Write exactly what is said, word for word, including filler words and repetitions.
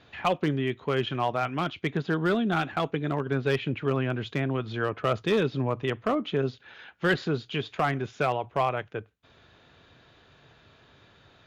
helping the equation all that much, because they're really not helping an organization to really understand what Zero Trust is and what the approach is, versus just trying to sell a product that